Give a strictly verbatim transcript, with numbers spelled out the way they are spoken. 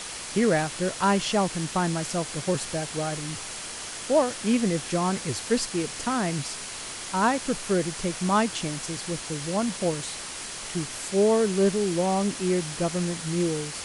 Hereafter I shall confine myself to horseback riding, for even if John is frisky at times, I prefer to take my chances with the one horse to four little long-eared government mules